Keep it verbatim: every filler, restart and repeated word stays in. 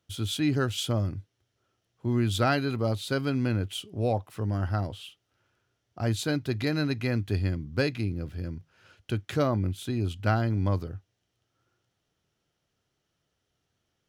to see her son, who resided about seven minutes' walk from our house. I sent again and again to him, begging of him to come and see his dying mother.